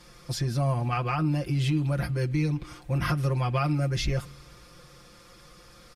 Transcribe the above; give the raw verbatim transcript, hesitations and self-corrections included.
سيزون مع بعضنا يجيو مرحبا بهم ونحضروا مع بعضنا باش ياخذوا